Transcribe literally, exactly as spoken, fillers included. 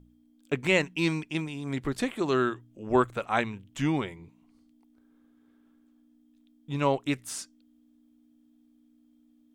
again, in, in, in the particular work that I'm doing, you know, it's,